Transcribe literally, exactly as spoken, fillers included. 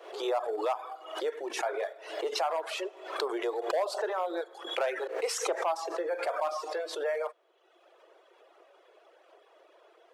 किया होगा, ये पूछा गया है। ये चार ऑप्शन, तो वीडियो को पॉज करें और ट्राई करें। इस कैपेसिटर का कैपेसिटेंस हो जाएगा